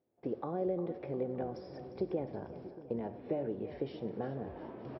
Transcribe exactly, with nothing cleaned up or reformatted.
the island of Kalymnos together in a very efficient manner.